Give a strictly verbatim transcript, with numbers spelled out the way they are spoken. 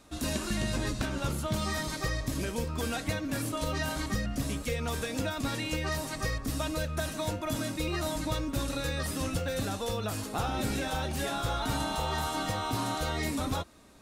De reventar la sola, me busco una que ande sola y que no tenga marido, para no estar comprometido cuando resulte la bola. Ay, ay, ay, mamá.